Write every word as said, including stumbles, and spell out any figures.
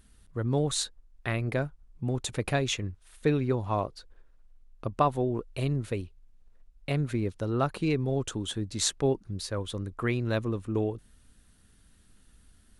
Remorse, anger, mortification fill your heart. Above all, envy. Envy of the lucky immortals who disport themselves on the green level of Lord.